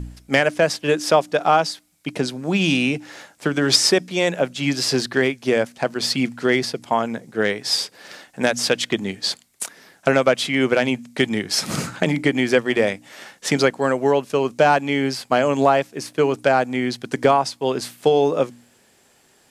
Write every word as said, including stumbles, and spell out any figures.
manifested itself to us because we, through the recipient of Jesus' great gift, have received grace upon grace. And that's such good news. I don't know about you, but I need good news. I need good news every day. It seems like we're in a world filled with bad news. My own life is filled with bad news, but the gospel is full of